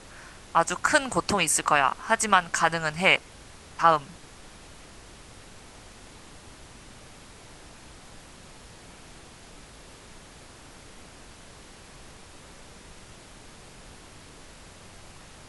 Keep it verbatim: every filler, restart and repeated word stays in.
아주 큰 고통이 있을 거야. 하지만 가능은 해. 다음.